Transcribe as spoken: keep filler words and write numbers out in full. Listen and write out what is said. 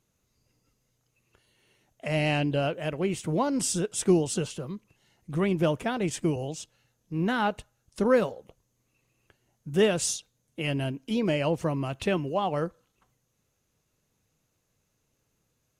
And uh, at least one s- school system, Greenville County Schools, not thrilled. This in an email from uh, Tim Waller.